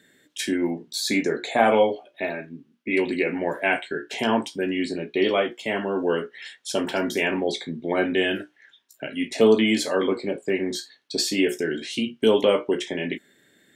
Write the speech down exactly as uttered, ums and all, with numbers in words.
to see their cattle and be able to get a more accurate count than using a daylight camera where sometimes the animals can blend in. Uh, utilities are looking at things to see if there's heat buildup, which can indicate